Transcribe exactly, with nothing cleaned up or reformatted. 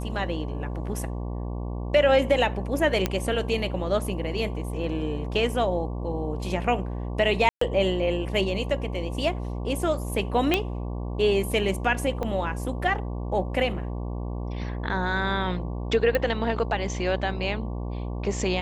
encima de la pupusa. Pero es de la pupusa del que solo tiene como dos ingredientes, el queso o, o chicharrón. Pero ya el, el rellenito que te decía, eso se come, eh, se le esparce como azúcar o crema. Ah, yo creo que tenemos algo parecido también, que se